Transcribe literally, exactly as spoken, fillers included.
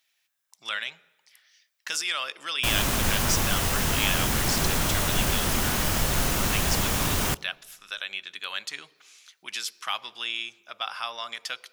learning. Because, you know, it really, yeah, you have to sit down for eight hours to, to really go through things with the depth that I needed to go into, which is probably about how long it took